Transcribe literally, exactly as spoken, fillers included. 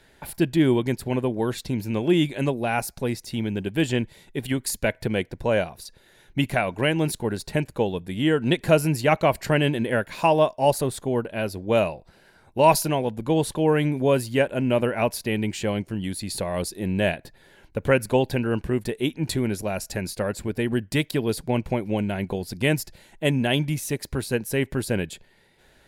have to do against one of the worst teams in the league and the last place team in the division if you expect to make the playoffs. Mikael Granlund scored his tenth goal of the year. Nick Cousins, Yakov Trenin, and Erik Haula also scored as well. Lost in all of the goal scoring was yet another outstanding showing from U C Saros in net. The Preds goaltender improved to eight and two in his last ten starts with a ridiculous one point one nine goals against and ninety-six percent save percentage.